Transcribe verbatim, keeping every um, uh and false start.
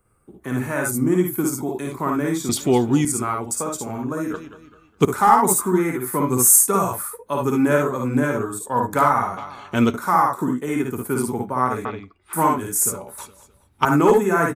and has many physical incarnations for a reason I will touch on later. The Ka was created from the stuff of the netter of netters, or God, and the Ka created the physical body from itself. I know the idea